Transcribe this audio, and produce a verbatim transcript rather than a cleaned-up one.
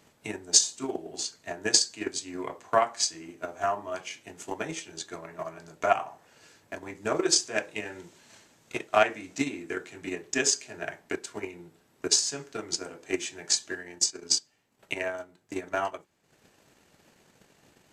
in the stools, and this gives you a proxy of how much inflammation is going on in the bowel. And we've noticed that in, in I B D, there can be a disconnect between the symptoms that a patient experiences and the amount of